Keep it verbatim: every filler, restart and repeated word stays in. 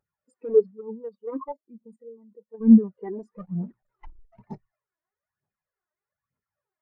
es que los glóbulos rojos difícilmente pueden bloquear los caminos.